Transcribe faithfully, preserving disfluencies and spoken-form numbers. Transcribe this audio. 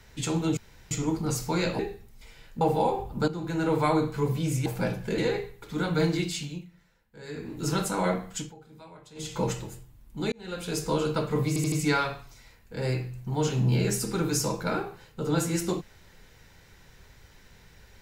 wyciągnąć ruch na swoje oferty, nowo będą generowały prowizję oferty, która będzie Ci y, zwracała czy pokrywała część kosztów. No i najlepsze jest to, że ta prowizja y, może nie jest super wysoka, natomiast jest to